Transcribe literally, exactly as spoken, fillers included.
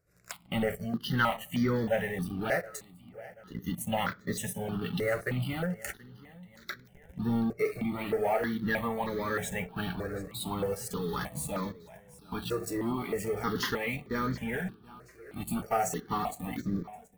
And if you cannot feel that it is wet, if it's not, it's just a little bit damp in here, then it can be ready to water. You never want to water a snake plant when the soil is still wet. So what you'll do is you'll have a tray down here. It's in a plastic pot so that you can